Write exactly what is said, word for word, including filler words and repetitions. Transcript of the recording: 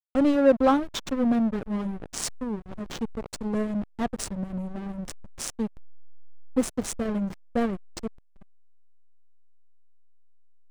only you're obliged to remember it while you're at school, else you've got to learn ever so many lines of the speech. Mister Sterling's very particular.